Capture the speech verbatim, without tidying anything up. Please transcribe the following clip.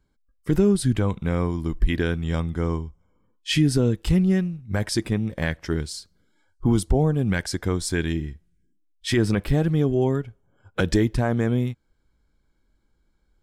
For those who don't know Lupita Nyong'o, she is a Kenyan-Mexican actress who was born in Mexico City. She has an Academy Award, a Daytime Emmy,